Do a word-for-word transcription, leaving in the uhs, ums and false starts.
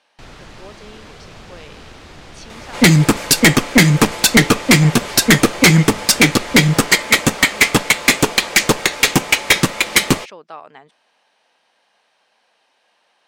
很多精英女性会倾向受到男。